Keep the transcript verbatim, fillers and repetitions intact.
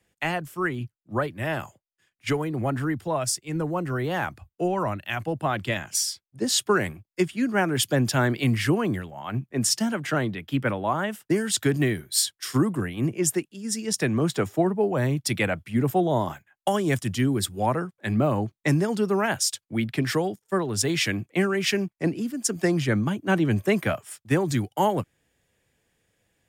ad-free right now. Join Wondery Plus in the Wondery app or on Apple Podcasts. This spring, if you'd rather spend time enjoying your lawn instead of trying to keep it alive, there's good news. TruGreen is the easiest and most affordable way to get a beautiful lawn. All you have to do is water and mow, and they'll do the rest. Weed control, fertilization, aeration, and even some things you might not even think of. They'll do all of it.